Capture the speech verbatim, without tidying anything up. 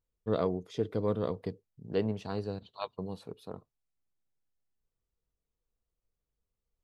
او في شركة بره او كده، لاني مش عايز اشتغل في مصر بصراحة.